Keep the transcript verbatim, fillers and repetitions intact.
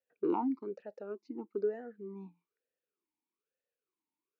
L'ho incontrata oggi dopo due anni.